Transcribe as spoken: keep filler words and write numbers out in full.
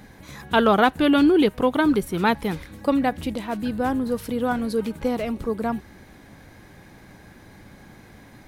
Alors, rappelons-nous les programmes de ce matin. Comme d'habitude, Habiba, nous offrirons à nos auditeurs un programme